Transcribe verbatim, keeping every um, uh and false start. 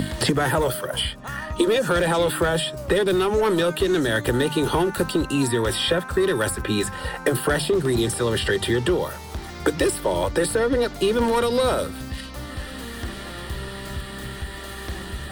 to you by HelloFresh. You may have heard of HelloFresh. They're the number one meal kit in America, making home cooking easier with chef-created recipes and fresh ingredients delivered straight to your door. But this fall, they're serving up even more to love.